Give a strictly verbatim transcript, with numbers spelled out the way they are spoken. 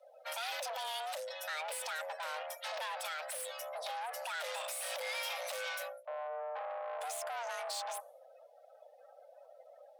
Unstoppable. Botox. You got this. The school lunch is